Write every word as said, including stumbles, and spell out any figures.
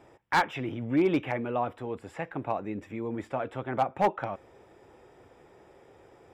Actually, he really came alive towards the second part of the interview when we started talking about podcasts.